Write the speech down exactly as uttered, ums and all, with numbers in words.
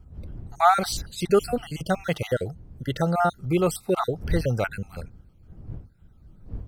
March जिद'जौ नैजिथाम मायथाइयाव बिथाङा बिल'चपुराव फेजेनजादोंमोन।